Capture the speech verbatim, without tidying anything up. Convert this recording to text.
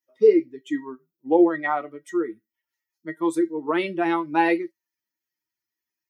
pig that you were lowering out of a tree, because it will rain down maggots.